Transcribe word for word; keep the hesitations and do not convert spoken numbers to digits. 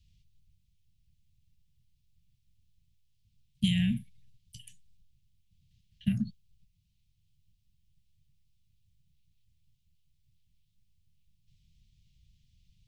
Yeah. Oh.